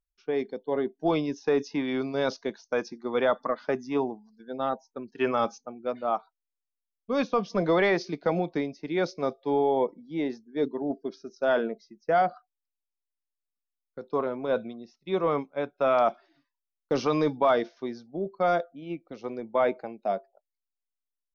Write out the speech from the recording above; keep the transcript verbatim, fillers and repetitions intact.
который по инициативе ЮНЕСКО, кстати говоря, проходил в двенадцатом-тринадцатом годах. Ну и, собственно говоря, если кому-то интересно, то есть две группы в социальных сетях, которые мы администрируем. Это Кажаныбай Фейсбука и Кажаныбай Контакта.